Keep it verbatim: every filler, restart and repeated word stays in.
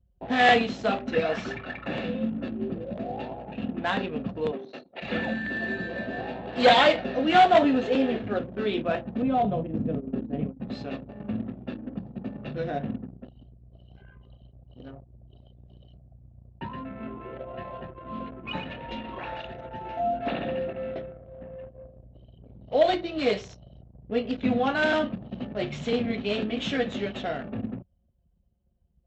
Ah, you suck, Tails. Not even close. Yeah, I, we all know he was aiming for a three, but we all know he was gonna lose anyway, so... you know? Only thing is, when if you wanna, like, save your game, make sure it's your turn.